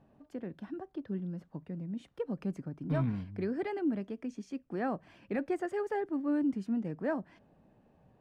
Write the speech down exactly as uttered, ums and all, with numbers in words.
찌를 이렇게 한 바퀴 돌리면서 벗겨내면 쉽게 벗겨지거든요. 음. 그리고 흐르는 물에 깨끗이 씻고요. 이렇게 해서 새우살 부분 드시면 되고요.